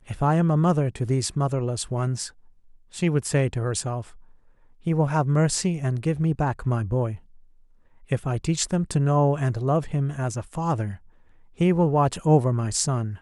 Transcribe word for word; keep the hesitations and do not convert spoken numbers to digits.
"If I am a mother to these motherless ones," she would say to herself, "He will have mercy and give me back my boy. If I teach them to know and love Him as a Father, He will watch over my son